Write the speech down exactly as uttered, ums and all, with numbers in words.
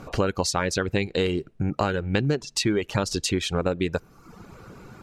political science and everything, a an amendment to a constitution, whether that be the